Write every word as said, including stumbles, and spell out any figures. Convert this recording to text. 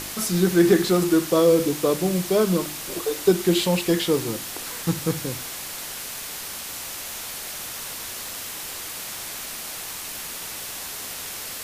Si j'ai fait quelque chose de pas, de pas bon ou pas, mais peut-être que je change quelque chose. Ouais.